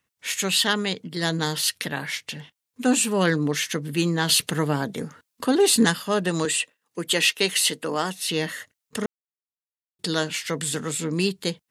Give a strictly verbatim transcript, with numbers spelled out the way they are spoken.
що саме для нас краще. Дозвольмо, щоб він нас провадив. Коли знаходимось у тяжких ситуаціях, щоб зрозуміти,